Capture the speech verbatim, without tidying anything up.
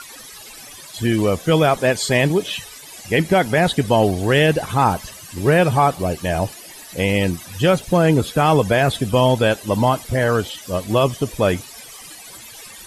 to uh, fill out that sandwich. Gamecock basketball red hot, red hot right now, and just playing a style of basketball that Lamont Paris uh, loves to play.